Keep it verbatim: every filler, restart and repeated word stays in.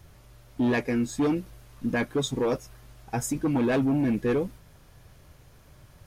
La canción "The Crossroads", así como el álbum entero.